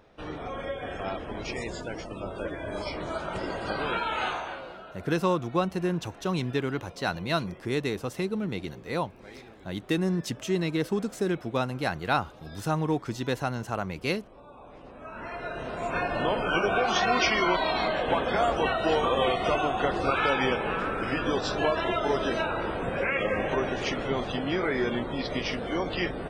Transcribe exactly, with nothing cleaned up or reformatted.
А получается так, что Наталья получила. 네, 그래서 누구한테든 적정 임대료를 받지 않으면 그에 대해서 세금을 매기는데요. 아, 이때는 집주인에게 소득세를 부과하는 게 아니라 무상으로 그 집에 사는 사람에게 против чемпионки мира и олимпийской чемпионки